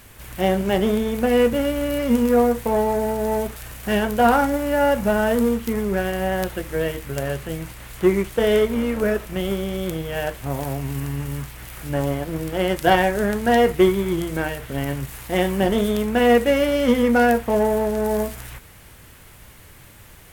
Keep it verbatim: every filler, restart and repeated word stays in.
and many may be your foes. And I advise you as a great blessing to stay with me at home. Many there may be my friends, and many may be my foes.